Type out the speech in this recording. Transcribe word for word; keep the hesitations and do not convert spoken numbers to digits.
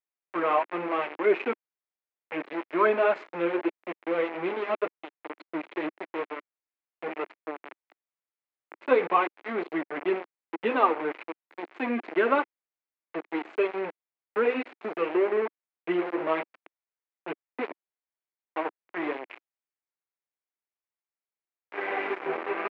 for our online worship. As you join us, know that you join many other people who share together in this service. So I invite you as we begin, begin our worship to sing together as we sing Praise to the Lord, the Almighty, the King of creation.